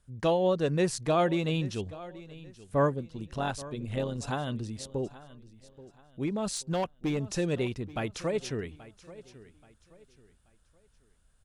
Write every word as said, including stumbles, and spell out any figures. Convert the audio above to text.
God and this guardian angel, fervently clasping Helen's hand as he spoke. We must not be intimidated by treachery.